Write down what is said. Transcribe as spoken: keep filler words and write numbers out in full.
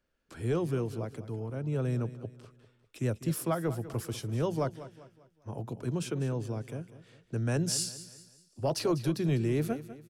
Op heel veel vlakken door. Hè? Niet alleen op, op creatief vlak of op professioneel vlak, maar ook op emotioneel vlak. Hè? De mens, wat je ook doet in je leven,